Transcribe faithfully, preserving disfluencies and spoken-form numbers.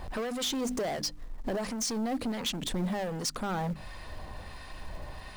However, she is dead, and I can see no connection between her and this crime.